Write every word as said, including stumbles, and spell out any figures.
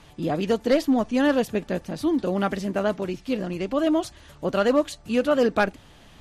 Y ha habido tres mociones respecto a este asunto, una presentada por Izquierda Unida y Podemos, otra de Vox y otra del Partido.